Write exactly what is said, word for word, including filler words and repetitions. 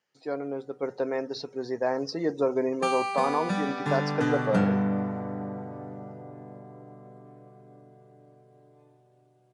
Gestionen el Departament de la Presidència i els organismes autònoms i entitats que el depenen.